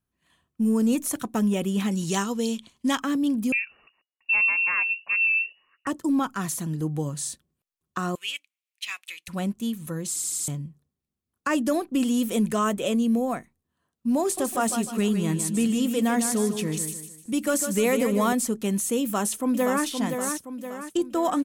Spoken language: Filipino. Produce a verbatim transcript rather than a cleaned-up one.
Ngunit sa kapangyarihan ni Yahweh na aming Diyos at umaasang lubos. Awit, chapter twenty, verse ten. I don't believe in God anymore. Most, Most of us Ukrainians, Ukrainians believe in our soldiers because they're the ones who can save us from the Russians. Ito ang